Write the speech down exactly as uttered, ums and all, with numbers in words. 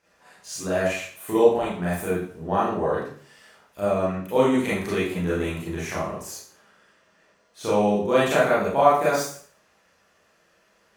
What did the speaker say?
slash flowpoint method, one word, um, or you can click in the link in the show notes. So go and check out the podcast.